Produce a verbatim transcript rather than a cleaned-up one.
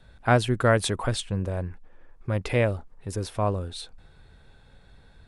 As regards your question, then, my tale is as follows.